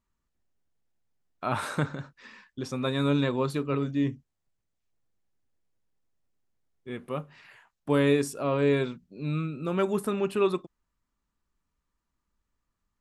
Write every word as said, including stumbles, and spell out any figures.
Ah, le están dañando el negocio, Karol G. Epa. Pues, a ver, mm, no me gustan mucho los documentales.